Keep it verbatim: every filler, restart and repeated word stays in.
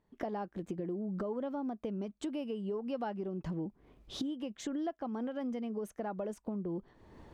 ಕಲಾಕೃತಿಗಳು ಗೌರವ ಮತ್ತೆ ಮೆಚ್ಚುಗೆಗೆ ಯೋಗ್ಯವಾಗಿರುವಂಥವು. ಹೀಗೆ ಕ್ಷುಲ್ಲಕ ಮನರಂಜನೆಗೋಸ್ಕರ ಬಳಸ್ಕೊಂಡು